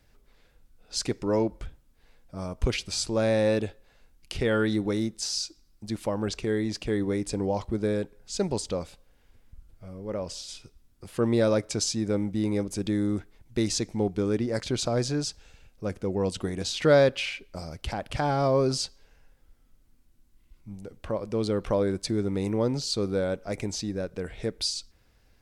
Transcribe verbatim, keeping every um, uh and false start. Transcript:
skip rope, uh, push the sled, carry weights, do farmer's carries, carry weights and walk with it. Simple stuff. Uh, what else? For me, I like to see them being able to do basic mobility exercises like the world's greatest stretch, uh, cat-cows. Those are probably the two of the main ones, so that I can see that their hips